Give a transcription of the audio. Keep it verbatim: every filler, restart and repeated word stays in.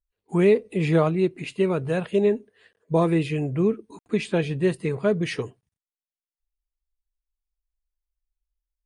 Wê ji aliyê piştêva derxînin, bavê jindûr û pişta ji destên xwe bişon.